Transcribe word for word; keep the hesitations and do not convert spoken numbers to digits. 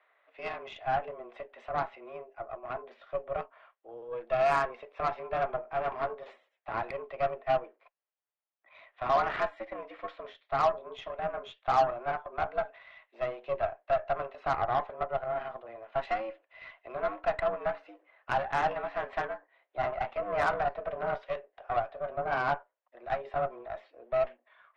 فيها مش اقل من ست سبع سنين ابقى مهندس خبره، وده يعني ست سبع سنين ده لما ابقى انا مهندس اتعلمت جامد قوي. فهو انا حسيت ان دي فرصه مش تتعوض، ان دي شغلانه مش تتعوض، ان انا اخد مبلغ زي كده تمن تسع اضعاف المبلغ اللي انا هاخده هنا. فشايف ان انا ممكن اكون نفسي على الاقل مثلا سنه، يعني اكني يا عم اعتبر ان انا سقطت او اعتبر ان انا قعدت لاي سبب من الاسباب